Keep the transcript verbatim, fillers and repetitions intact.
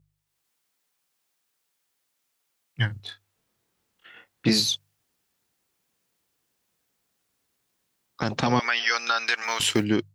Evet. Biz ben tamamen yönlendirme usulü